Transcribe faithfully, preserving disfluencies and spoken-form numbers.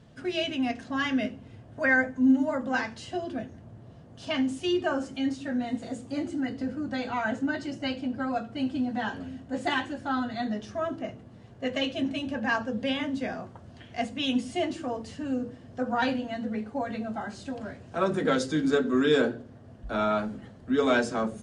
Creating a climate where more Black children can see those instruments as intimate to who they are, as much as they can grow up thinking about the saxophone and the trumpet, that they can think about the banjo as being central to the writing and the recording of our story. I don't think our students at Berea uh, realize how